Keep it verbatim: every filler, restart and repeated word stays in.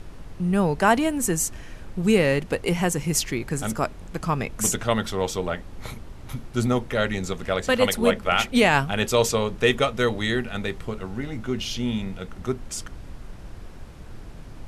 No, Guardians is weird, but it has a history because it's got the comics. But the comics are also like... There's no Guardians of the Galaxy but comic like that. Yeah. And it's also... They've got their weird, and they put a really good sheen, a good...